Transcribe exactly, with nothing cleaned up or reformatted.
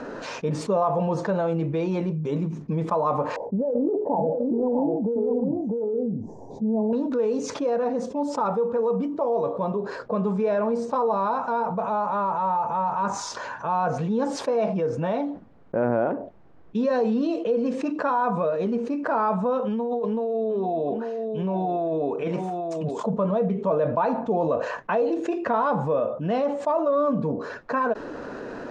Eles falavam música na U N B e ele, ele me falava. E aí, cara, tinha um inglês. Tinha um inglês que era responsável pela bitola. Quando, quando vieram instalar a, a, a, a, as, as linhas férreas, né? Aham. Uhum. E aí ele ficava, ele ficava no, no, no, ele, desculpa, não é bitola, é baitola. Aí ele ficava, né, falando, cara...